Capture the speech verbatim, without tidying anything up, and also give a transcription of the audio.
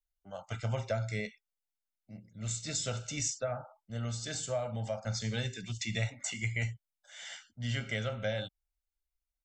ma perché a volte anche mh, lo stesso artista nello stesso album fa canzoni praticamente tutte identiche, che dici ok, sono belle,